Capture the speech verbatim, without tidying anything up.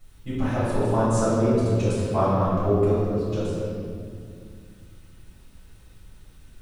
You perhaps will find some means to justify my poor guilt as just